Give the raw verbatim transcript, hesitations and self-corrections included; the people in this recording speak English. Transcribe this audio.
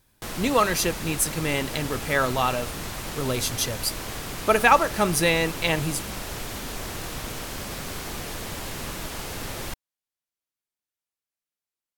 New ownership needs to come in and repair a lot of relationships. But if Albert comes in and he's